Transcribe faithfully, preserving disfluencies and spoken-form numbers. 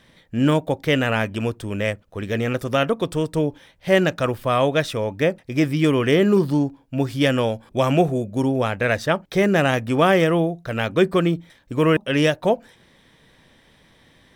noko kena rangi mũtune. Kũrigania na tũthandũkũ tũtũ hena karubaũ gaconge gĩthiũrũrĩ nuthu mũhiano wa mũhunguru wa ndaraca kena rangi wa yellow kana ngoikoni igũrũ rĩako.